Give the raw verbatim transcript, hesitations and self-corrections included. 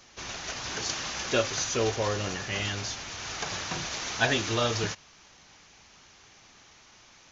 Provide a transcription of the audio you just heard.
This stuff is so hard on your hands. I think gloves are